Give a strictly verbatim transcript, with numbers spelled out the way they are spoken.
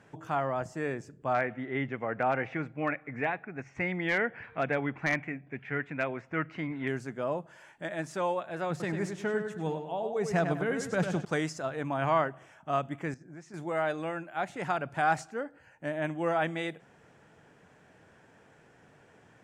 Kairos is by the age of our daughter. She was born exactly the same year uh, that we planted the church, and that was thirteen years ago. And, and so, as I was saying, this church will always have a very special place uh, in my heart uh, because this is where I learned actually how to pastor and, and where I made